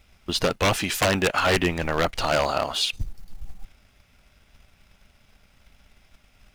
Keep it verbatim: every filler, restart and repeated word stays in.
was that Buffy find it hiding in a reptile house.